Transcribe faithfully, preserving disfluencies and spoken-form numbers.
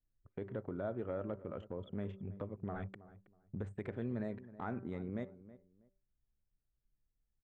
الفكرة كلها بيغير لك في الأشخاص، ماشي متفق معاك. بس كفيلم ناجح عن يعني ما